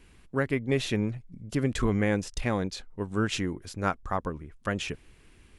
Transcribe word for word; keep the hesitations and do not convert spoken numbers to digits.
Recognition given to a man's talent or virtue is not properly friendship.